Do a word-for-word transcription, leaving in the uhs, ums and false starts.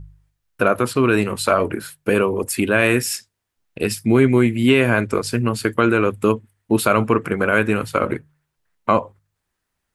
Trata sobre dinosaurios, pero Godzilla es, es muy, muy vieja, entonces no sé cuál de los dos usaron por primera vez dinosaurios. Oh,